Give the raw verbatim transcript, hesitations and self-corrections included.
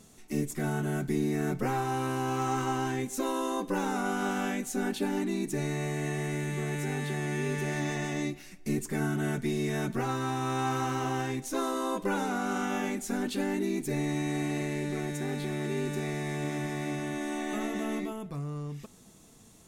It's gonna be a bright, so bright, sunshiny day. Sunshiny day. It's gonna be a bright, so bright, sunshiny day. Sunshiny day.